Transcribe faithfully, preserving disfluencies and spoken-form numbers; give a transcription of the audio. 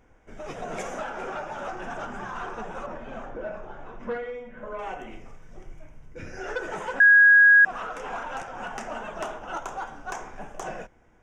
Praying karate.